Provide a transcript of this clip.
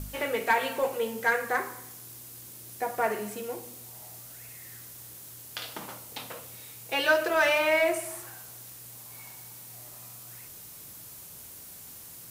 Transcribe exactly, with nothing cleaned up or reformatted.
Este metálico me encanta, está padrísimo. El otro es